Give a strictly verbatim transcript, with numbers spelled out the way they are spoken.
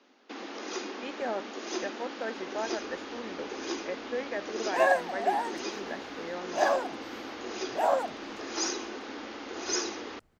Videot ja fotosid vaadates tundub, et kõige turvalisem valik see kindlasti ei olnud.